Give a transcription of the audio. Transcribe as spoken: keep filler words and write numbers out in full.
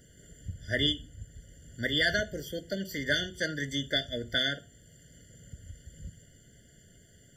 हरि मर्यादा पुरुषोत्तम श्री रामचंद्र जी का अवतार